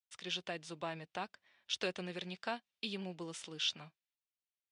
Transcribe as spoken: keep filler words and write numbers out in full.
скрежетать зубами так, что это наверняка и ему было слышно.